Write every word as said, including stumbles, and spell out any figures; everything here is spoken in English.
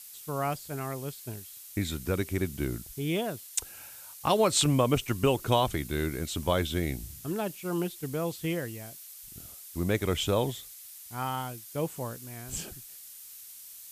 for us and our listeners. He's a dedicated dude. He is. I want some uh, Mister Bill coffee, dude, and some Visine. I'm not sure Mister Bill's here yet. Can we make it ourselves? Uh, go for it, man.